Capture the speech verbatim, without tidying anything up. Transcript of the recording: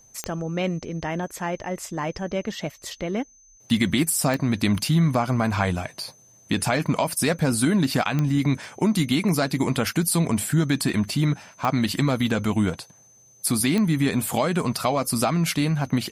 Moment in deiner Zeit als Leiter der Geschäftsstelle? Die Gebetszeiten mit dem Team waren mein Highlight. Wir teilten oft sehr persönliche Anliegen und die gegenseitige Unterstützung und Fürbitte im Team haben mich immer wieder berührt. Zu sehen, wie wir in Freude und Trauer zusammenstehen, hat mich